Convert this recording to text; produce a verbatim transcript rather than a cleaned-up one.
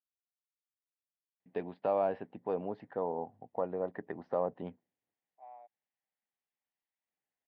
¿Te gustaba ese tipo de música o, o cuál era el que te gustaba a ti?